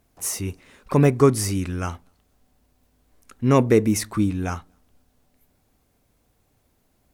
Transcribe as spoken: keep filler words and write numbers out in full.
come Godzilla. No baby squilla.